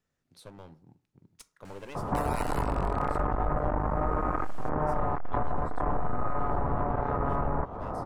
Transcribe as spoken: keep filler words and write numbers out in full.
somos como que terminas